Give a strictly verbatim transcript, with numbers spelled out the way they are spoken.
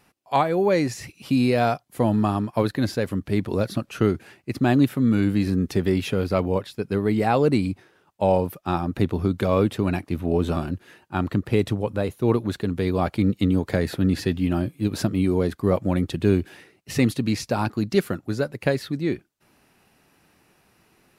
I always hear from, um, I was going to say from people, that's not true. It's mainly from movies and T V shows I watch, that the reality of um, people who go to an active war zone um, compared to what they thought it was going to be like in, in your case when you said, you know, it was something you always grew up wanting to do, it seems to be starkly different. Was that the case with you?